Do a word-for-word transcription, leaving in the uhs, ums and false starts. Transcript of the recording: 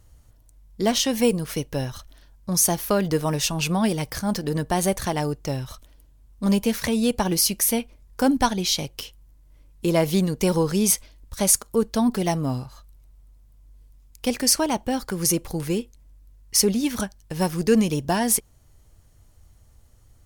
L'achever nous fait peur. On s'affole devant le changement et la crainte de ne pas être à la hauteur. On est effrayé par le succès comme par l'échec. Et la vie nous terrorise presque autant que la mort. Quelle que soit la peur que vous éprouvez, ce livre va vous donner les bases